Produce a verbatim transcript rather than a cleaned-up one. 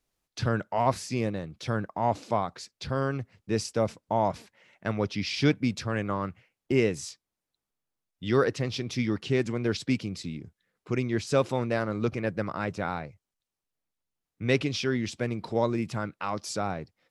turn off C N N, turn off Fox, turn this stuff off. And what you should be turning on is your attention to your kids when they're speaking to you, putting your cell phone down and looking at them eye to eye, making sure you're spending quality time outside,